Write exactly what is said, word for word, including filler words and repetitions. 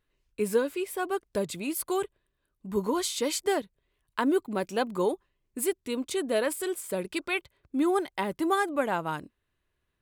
اضٲفی سبق تجویز کوٚر؟ بہٕ گوس ششدر۔ امیک مطلب گوٚو ز تم چھ دراصل سڑکہ پیٹھ میون اعتماد بڑاوان۔